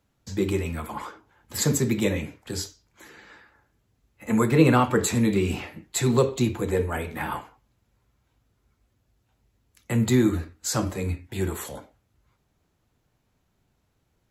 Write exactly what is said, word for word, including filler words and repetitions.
beginning of all, since the beginning, just, and we're getting an opportunity to look deep within right now and do something beautiful.